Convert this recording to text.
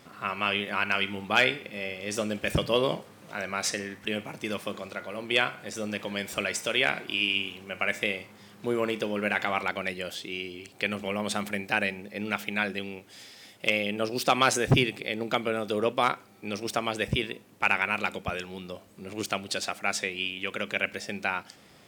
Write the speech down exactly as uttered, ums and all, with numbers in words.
a, a Navi Mumbai, eh, es donde empezó todo. Además, el primer partido fue contra Colombia, es donde comenzó la historia y me parece muy bonito volver a acabarla con ellos y que nos volvamos a enfrentar en, en una final de un... Eh, nos gusta más decir en un campeonato de Europa, nos gusta más decir para ganar la Copa del Mundo. Nos gusta mucho esa frase y yo creo que representa